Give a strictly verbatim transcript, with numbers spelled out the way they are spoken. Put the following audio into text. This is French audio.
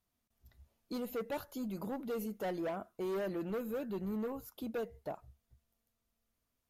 Il fait partie du groupe des Italiens et est le neveu de Nino Schibetta.